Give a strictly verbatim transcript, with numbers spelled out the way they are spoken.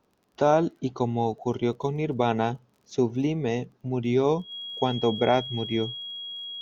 Tal y como ocurrió con Nirvana, Sublime murió cuando Brad murió.